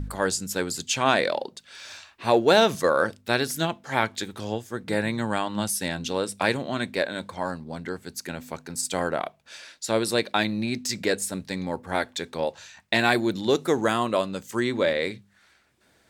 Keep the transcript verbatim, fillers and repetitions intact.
car since I was a child. However, that is not practical for getting around Los Angeles. I don't want to get in a car and wonder if it's going to fucking start up. So I was like, I need to get something more practical. And I would look around on the freeway